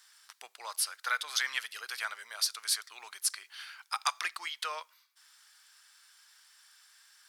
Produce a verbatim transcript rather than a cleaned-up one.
populace, které to zřejmě viděli, teď já nevím, já si to vysvětluji logicky, a aplikují to